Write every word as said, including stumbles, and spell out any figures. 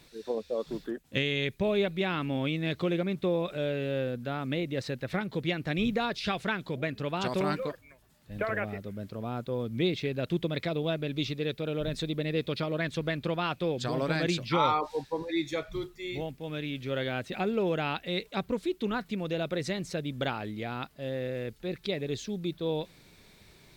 Ciao a tutti. E poi abbiamo in collegamento eh, da Mediaset Franco Piantanida. Ciao Franco, ben trovato. Ciao Franco. Ben ciao trovato, ragazzi. Ben trovato. Invece da Tutto Mercato Web il vice direttore Lorenzo Di Benedetto. Ciao Lorenzo, ben trovato. Ciao buon Lorenzo. Pomeriggio. Ciao, buon pomeriggio a tutti. Buon pomeriggio ragazzi. Allora, eh, approfitto un attimo della presenza di Braglia eh, per chiedere subito